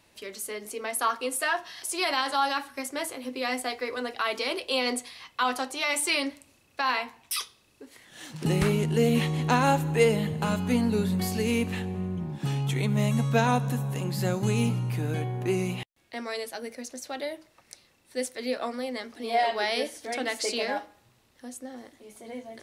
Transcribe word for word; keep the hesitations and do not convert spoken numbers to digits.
if you're interested in seeing my stocking stuff. So yeah, that was all I got for Christmas, and hope you guys had a great one like I did, and I will talk to you guys soon. Bye. Lately I've been, I've been losing sleep, dreaming about the things that we could be. I'm wearing this ugly Christmas sweater for this video only, and then putting yeah, it away until next year. Up. No, it's not. Yes, it is.